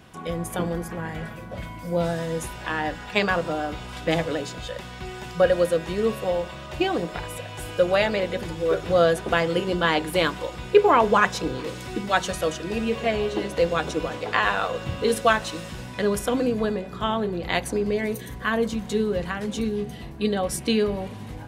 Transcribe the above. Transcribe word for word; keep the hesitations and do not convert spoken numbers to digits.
in someone's life was I came out of a bad relationship, but it was a beautiful healing process. The way I made a difference was by leading by example. People are watching you. People watch your social media pages, they watch you while you're out, they just watch you. And there was so many women calling me, asking me, Mary, how did you do it? How did you, you know, still